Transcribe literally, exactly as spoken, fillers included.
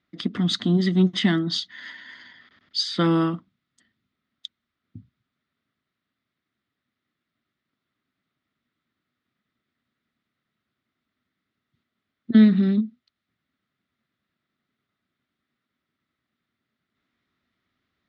aqui para uns quinze, vinte anos. Só... Uhum.